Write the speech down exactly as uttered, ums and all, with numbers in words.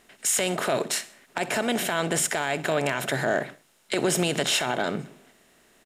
saying, quote, "I come and found this guy going after her. It was me that shot him."